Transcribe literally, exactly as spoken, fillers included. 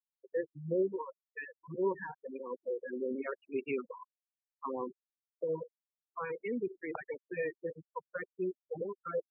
there's more, there's more happening out there than when we actually hear about. Um, so, by industry, like I said, there's professions, all types